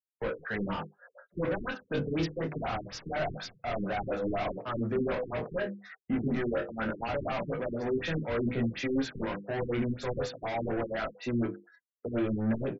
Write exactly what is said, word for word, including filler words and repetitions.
cream up. So that's the basic uh, steps of that as well. On video output, you can do it on auto output resolution, or you can choose from a four eighty source all the way up to the